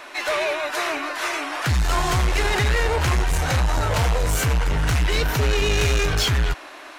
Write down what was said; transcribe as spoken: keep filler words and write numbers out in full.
Doğum günün kutlu olsun.